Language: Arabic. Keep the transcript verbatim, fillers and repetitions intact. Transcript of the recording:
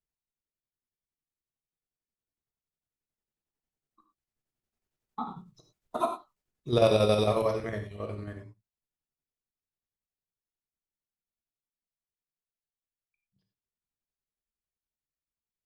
لا لا لا لا، هو ألماني، هو ألماني.